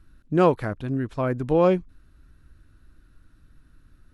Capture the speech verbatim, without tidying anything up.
"No, Captain," replied the boy.